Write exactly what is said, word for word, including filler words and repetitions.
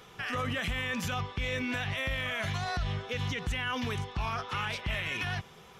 Throw your hands up in the air if you're down with R I A.